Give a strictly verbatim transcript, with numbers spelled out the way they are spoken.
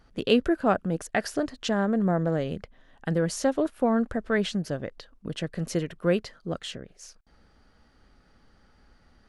The apricot makes excellent jam and marmalade, and there are several foreign preparations of it, which are considered great luxuries.